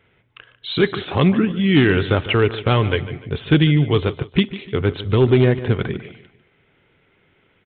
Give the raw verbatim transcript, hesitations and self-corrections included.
Six hundred years after its founding, the city was at the peak of its building activity.